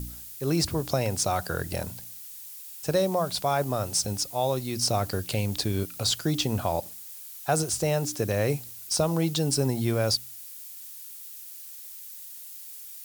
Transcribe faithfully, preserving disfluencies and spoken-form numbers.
At least we're playing soccer again. Today marks five months since all of youth soccer came to a screeching halt. As it stands today, some regions in the U S